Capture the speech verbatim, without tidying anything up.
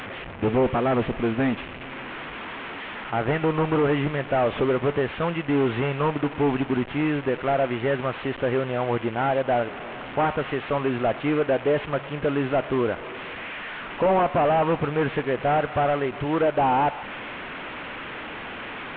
Devolvo a palavra, senhor presidente. Havendo o número regimental sobre a proteção de Deus e em nome do povo de Buritis, declaro a vigésima sexta reunião ordinária da quarta sessão legislativa da décima quinta legislatura. Com a palavra o primeiro secretário para a leitura da ata.